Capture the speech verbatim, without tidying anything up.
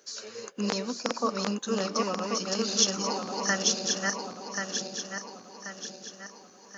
mwibuke ko abaturage baba bategereje ko